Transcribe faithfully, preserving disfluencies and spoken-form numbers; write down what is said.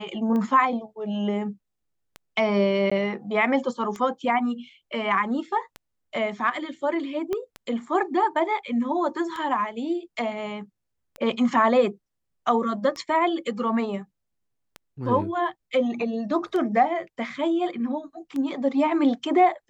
المنفعل واللي بيعمل تصرفات يعني آه، عنيفة آه، في عقل الفار الهادي. الفار ده بدأ إن هو تظهر عليه آه، آه، انفعالات أو ردات فعل إجرامية. ايوه. فهو ال- الدكتور ده تخيل إن هو ممكن يقدر يعمل كده